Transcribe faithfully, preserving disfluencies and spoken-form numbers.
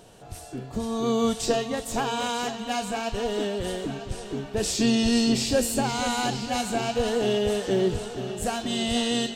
کوچه تنگ نزده به شیشه سنگ نزده زمین